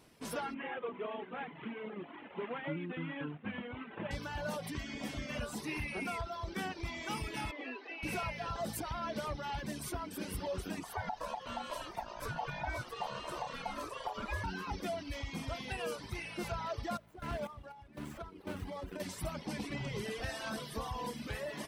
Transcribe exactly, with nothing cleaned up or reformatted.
I never go back to the way they used to play melodies. I no longer need, no longer need. Cause I got tired of writing songs that's mostly simple. I don't need melody. Cause I got tired of writing songs that's mostly stuck with me. And for me.